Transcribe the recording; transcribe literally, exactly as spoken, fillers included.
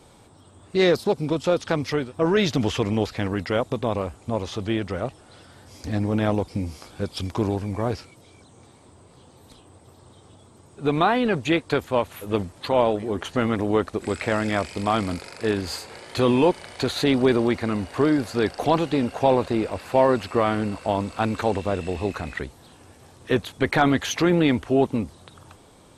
Yeah, it's looking good. So it's come through a reasonable sort of North Canterbury drought, but not a, not a severe drought. And we're now looking at some good autumn growth. The main objective of the trial or experimental work that we're carrying out at the moment is to look to see whether we can improve the quantity and quality of forage grown on uncultivatable hill country. It's become extremely important